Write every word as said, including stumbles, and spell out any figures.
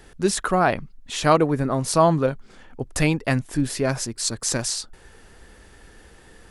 This cry, shouted with an ensemble, obtained enthusiastic success.